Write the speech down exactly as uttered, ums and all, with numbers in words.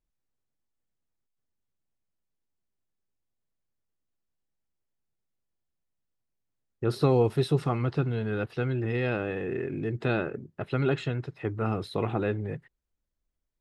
يا اسطى هو في صوف عامة من الأفلام اللي هي اللي أنت أفلام الأكشن اللي أنت تحبها الصراحة، لأن